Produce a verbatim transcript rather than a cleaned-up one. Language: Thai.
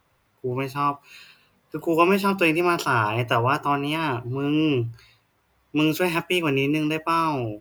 กูไม่ชอบ คือกูก็ไม่ชอบตัวเองที่มาสาย แต่ว่าตอนเนี้ยมึง มึงช่วยแฮปปีกว่านี้นิดหนึ่งได้เปล่า?